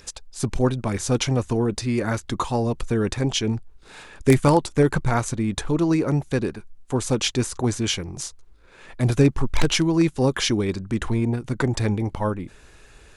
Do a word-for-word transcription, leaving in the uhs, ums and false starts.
supported by such an authority as to call up their attention, they felt their capacity totally unfitted for such disquisitions, and they perpetually fluctuated between the contending parties.